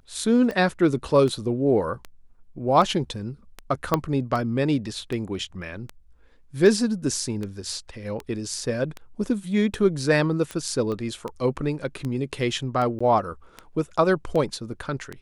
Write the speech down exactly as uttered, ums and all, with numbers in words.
Soon after the close of the war, Washington, accompanied by many distinguished men, visited the scene of this tale, it is said, with a view to examine the facilities for opening a communication by water with other points of the country.